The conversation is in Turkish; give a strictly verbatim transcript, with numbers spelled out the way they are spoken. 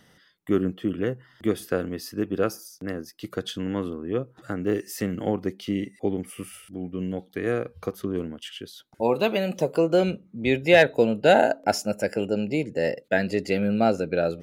görüntüyle göstermesi de biraz ne yazık ki kaçınılmaz oluyor. Ben de senin oradaki olumsuz bulduğun noktaya katılıyorum açıkçası. Orada benim takıldığım bir diğer konu da aslında takıldığım değil de bence Cem Yılmaz da biraz